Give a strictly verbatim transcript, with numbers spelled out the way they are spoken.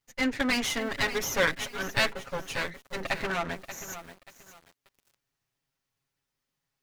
Information and research on agriculture and economics.